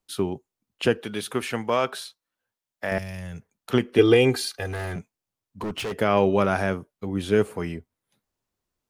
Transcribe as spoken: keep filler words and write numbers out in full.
So check the description box and click the links, and then go check out what I have reserved for you.